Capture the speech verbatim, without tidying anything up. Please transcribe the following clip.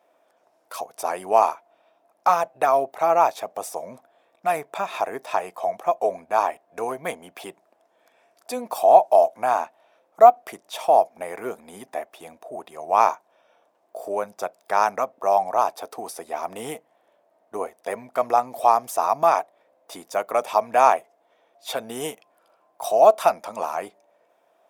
เข้าใจว่าอาจเดาพระราชประสงค์ในพระหฤทัยของพระองค์ได้โดยไม่มีผิดจึงขอออกหน้ารับผิดชอบในเรื่องนี้แต่เพียงผู้เดียวว่าควรจัดการรับรองราชทูตสยามนี้ด้วยเต็มกำลังความสามารถที่จะกระทำได้ฉะนี้ขอท่านทั้งหลาย